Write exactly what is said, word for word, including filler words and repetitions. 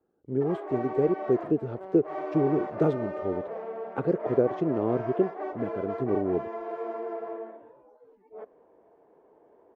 مےٚ اوس تِہنٛدِ گرِ پٔتمہِ ہفتہٕ چوٗلہٕ دزوُن تھوٚومُت اگر خۄدا رٔچھِن نار ہیوٚتُن مےٚ کرن تِم روب